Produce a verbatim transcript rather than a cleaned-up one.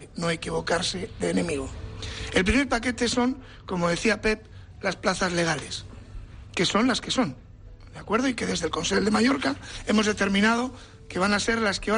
no equivocarse de enemigo. El primer paquete son, como decía Pep, las plazas legales, que son las que son, ¿de acuerdo? Y que desde el Consell de Mallorca hemos determinado que van a ser las que ahora